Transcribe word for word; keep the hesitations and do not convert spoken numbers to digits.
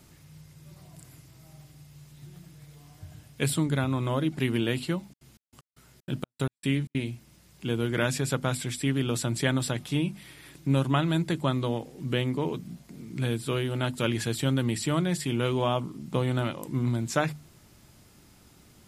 Es un gran honor y privilegio. El Pastor Steve, y le doy gracias a Pastor Steve y los ancianos aquí. Normalmente cuando vengo les doy una actualización de misiones y luego doy una, un mensaje